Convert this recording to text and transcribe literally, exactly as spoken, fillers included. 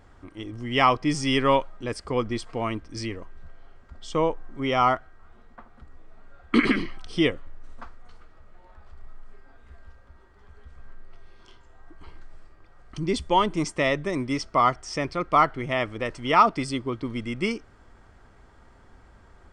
V out is zero, let's call this point zero. So we are here. In this point instead, in this part, central part, we have that V out is equal to V D D,